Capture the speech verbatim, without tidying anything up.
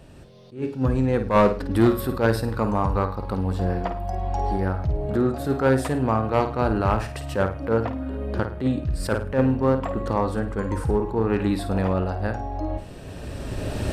एक महीने बाद जुजुत्सु काइसेन का मांगा खत्म हो जाएगा। या जुजुत्सु काइसेन मांगा का लास्ट चैप्टर तीस सितंबर दो हज़ार चौबीस को रिलीज होने वाला है।